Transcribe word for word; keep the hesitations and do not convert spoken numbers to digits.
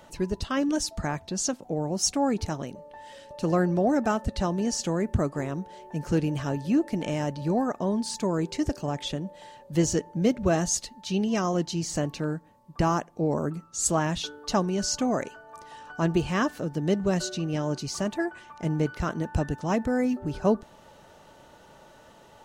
through the timeless practice of oral storytelling. To learn more about the Tell Me a Story program, including how you can add your own story to the collection, visit midwest genealogy center dot org slash tell me a story. On behalf of the Midwest Genealogy Center and Mid-Continent Public Library, we hope